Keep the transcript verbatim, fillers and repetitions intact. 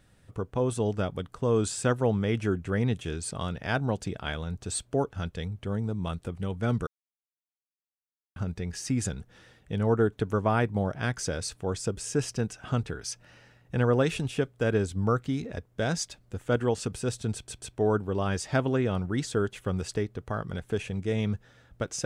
a proposal that would close several major drainages on Admiralty Island to sport hunting during the month of November hunting season in order to provide more access for subsistence hunters. In a relationship that is murky at best, the Federal Subsistence Board relies heavily on research from the State Department of Fish and Game, but